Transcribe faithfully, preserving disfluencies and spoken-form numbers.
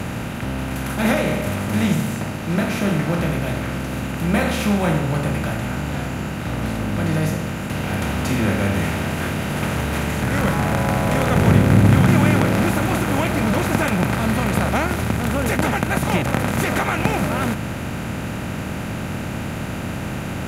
And hey, please, make sure you water the garden. Make sure you water the garden. What did I say? Till the garden. Wait, wait, wait. You're supposed to be waiting. What's the time? I'm sorry, sir. Huh? I'm sorry. Come on, let's go. Come on, move.